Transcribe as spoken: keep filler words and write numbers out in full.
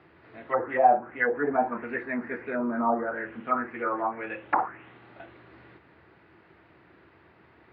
And of course, you have your three-dimensional positioning system and all your other components to go along with it.